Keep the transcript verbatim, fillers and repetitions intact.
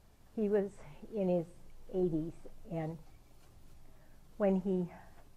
He was in his eighties, and when he